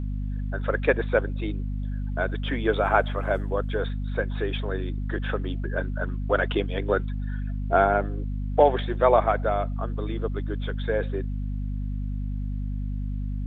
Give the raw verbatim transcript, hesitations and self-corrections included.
And for a kid of seventeen, uh, the two years I had for him were just sensationally good for me. And, and when I came to England, um, obviously Villa had uh, unbelievably good success. They